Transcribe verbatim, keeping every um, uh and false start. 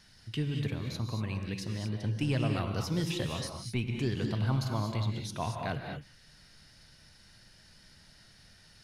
Gudrun som kommer in liksom i en liten del av landet som i och för sig var en big deal, utan det här måste vara någonting som typ skakar